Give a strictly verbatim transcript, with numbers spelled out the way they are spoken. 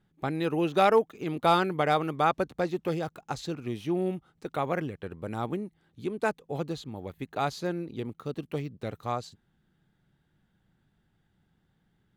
پنٛنہِ روزگارُک اِمکان بڑاونہٕ باپتھ پَزِ تۄہہِ اکھ اصٕل ریزیومے تہٕ کور لیٹر بناوٕنۍ یِم تَتھ عۄہدَس موٲفِق آسن ییٚمہِ خٲطرٕ تۄہہِ درخواست۔